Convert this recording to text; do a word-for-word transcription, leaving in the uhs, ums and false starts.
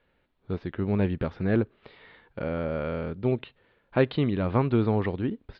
Ça c'est que mon avis personnel. Euh, donc Hakim il a vingt-deux ans aujourd'hui, parce